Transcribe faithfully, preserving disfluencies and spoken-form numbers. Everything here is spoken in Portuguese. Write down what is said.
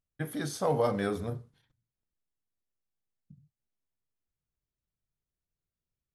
Difícil salvar mesmo, né?